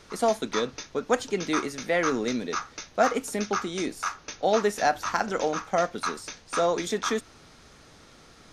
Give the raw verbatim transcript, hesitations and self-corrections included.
is also good, but what you can do is very limited, but it's simple to use. All these apps have their own purposes, so you should choose